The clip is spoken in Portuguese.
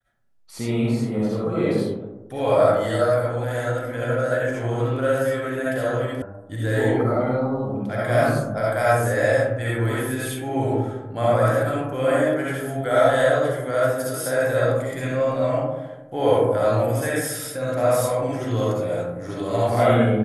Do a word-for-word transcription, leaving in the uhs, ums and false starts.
Sim, sim, essa eu conheço. Porra, e ela acabou ganhando a primeira medalha de ouro no Brasil ali naquela Olimpíada. E Pô, daí o cara é muito a Cas- bom. a Casé pegou e fez, tipo, uma baita campanha pra divulgar ela, divulgar as redes sociais dela, porque querendo ou não, pô, ela não consegue se sustentar só com o judô, tá ligado? O judô não paga. Sim,